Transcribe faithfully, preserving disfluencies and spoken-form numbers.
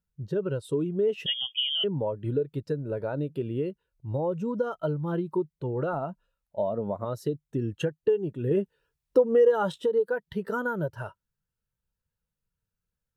जब रसोई में श्रीमान ने मॉड्यूलर किचन लगाने के लिए मौजूदा अलमारी को तोड़ा और वहाँ से तिलचट्टे निकले तो मेरे आश्चर्य का ठिकाना न था।